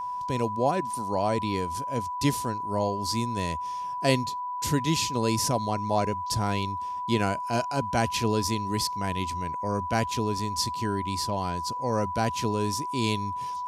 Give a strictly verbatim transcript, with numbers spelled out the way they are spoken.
been a wide variety of, of different roles in there. And traditionally someone might obtain, you know, a, a bachelor's in risk management, or a bachelor's in security science, or a bachelor's in